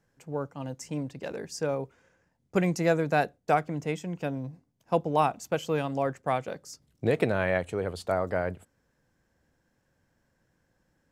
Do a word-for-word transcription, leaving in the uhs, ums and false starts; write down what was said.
to work on a team together. So putting together that documentation can help a lot, especially on large projects. Nick and I actually have a style guide